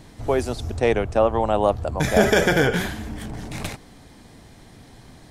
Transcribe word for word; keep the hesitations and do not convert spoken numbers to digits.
Poisonous potato. Tell everyone I love them, okay?